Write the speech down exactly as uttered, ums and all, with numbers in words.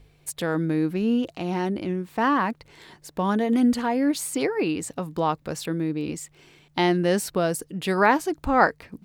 movie, and in fact spawned an entire series of blockbuster movies. And this was Jurassic Park,